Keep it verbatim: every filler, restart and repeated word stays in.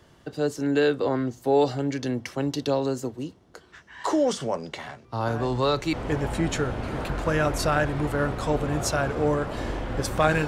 A person live on four hundred twenty dollars a week? Of course one can. I will work. In the future, we can play outside and move Aaron Colvin inside, or as fine